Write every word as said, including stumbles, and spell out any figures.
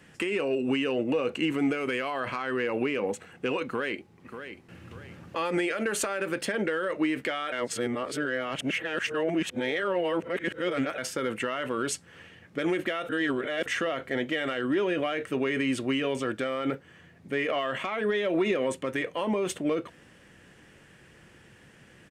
scale wheel look, even though they are high rail wheels. They look great. Great. Great. On the underside of the tender, we've got a set of drivers. Then we've got the truck, and again, I really like the way these wheels are done. They are high rail wheels, but they almost look